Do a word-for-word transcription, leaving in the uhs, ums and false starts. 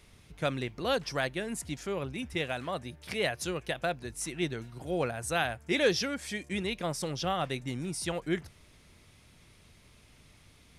comme les Blood Dragons qui furent littéralement des créatures capables de tirer de gros lasers. Et le jeu fut unique en son genre avec des missions ultra